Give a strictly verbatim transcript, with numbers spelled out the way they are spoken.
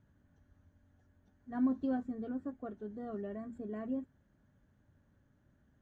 La motivación de los acuerdos de doble arancelaria